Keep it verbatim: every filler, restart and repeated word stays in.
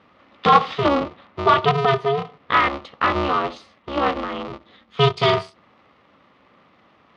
Top Floor, Water Puzzle, and I'm Yours, You Are Mine features